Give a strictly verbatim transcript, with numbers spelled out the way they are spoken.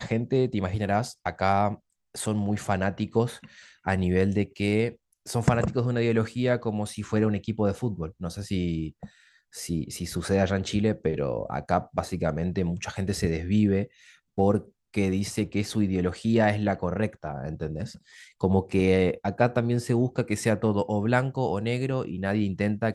gente, te imaginarás, acá son muy fanáticos a nivel de que son fanáticos de una ideología como si fuera un equipo de fútbol. No sé si, si, si sucede allá en Chile, pero acá básicamente mucha gente se desvive porque dice que su ideología es la correcta, ¿entendés? Como que acá también se busca que sea todo o blanco o negro y nadie intenta